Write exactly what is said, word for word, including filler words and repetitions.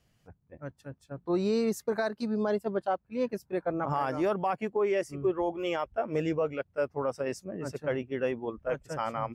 सकते हैं। अच्छा अच्छा, तो ये इस प्रकार की बीमारी से बचाव के लिए स्प्रे करना पड़ेगा? हाँ जी, और बाकी कोई ऐसी कोई रोग नहीं आता, मिलीबग लगता है थोड़ा सा इसमें, जैसे अच्छा। कड़ी कीड़ा ही बोलता है अच्छा, किसान आम